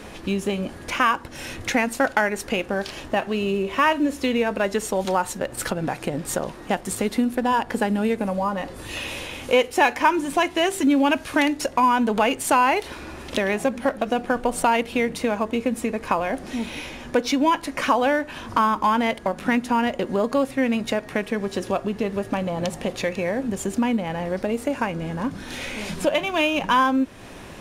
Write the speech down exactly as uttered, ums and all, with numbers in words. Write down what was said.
using Tap transfer artist paper that we had in the studio, but I just sold the last of it. It's coming back in, so you have to stay tuned for that because I know you're going to want it. It uh, comes just like this, and you want to print on the white side. There is a pur the purple side here too. I hope you can see the color. Mm-hmm. But you want to color uh, on it or print on it. It will go through an inkjet printer, which is what we did with my Nana's picture here. This is my Nana. Everybody say hi, Nana. Mm-hmm. So anyway, um,